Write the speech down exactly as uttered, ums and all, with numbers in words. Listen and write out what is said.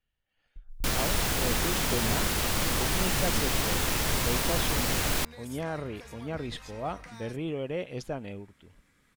Komunikatzeko gaitasunen oinarri oinarrizkoa berriro ere ez da neurtu.